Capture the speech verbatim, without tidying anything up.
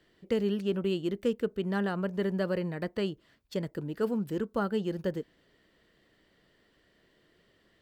தியேட்டரில் என்னுடைய இருக்கைக்குப் பின்னால் அமர்ந்திருந்தவரின் நடத்தை எனக்கு மிகவும் வெறுப்பாக இருந்தது.